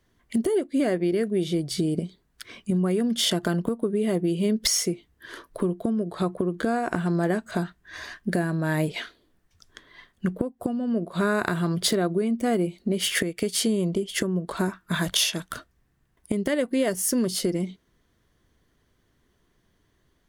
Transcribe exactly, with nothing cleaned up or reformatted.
Entare ku yabaire egwijegiire, embwa y'omu kishaka nikwe kubiihabiiha empisi kuruka omuguha kuruga aha maraka ga maaya. Nikwo kukoma omuguha aha mukira gw'entare n'ekicweka ekindi ky'omuguha aha kishaka. Entare ku yasisimukire